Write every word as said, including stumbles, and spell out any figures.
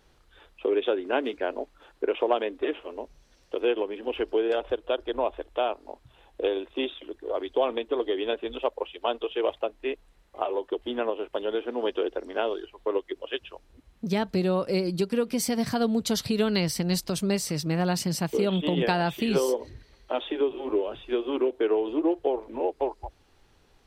sobre esa dinámica, ¿no? Pero solamente eso, ¿no? Entonces lo mismo se puede acertar que no acertar, ¿no? El C I S habitualmente lo que viene haciendo es aproximándose bastante a lo que opinan los españoles en un momento determinado, y eso fue lo que hemos hecho. Ya, pero eh, yo creo que se ha dejado muchos jirones en estos meses, me da la sensación, pues sí, con cada C I S. Sido, ha sido duro, ha sido duro, pero duro por no por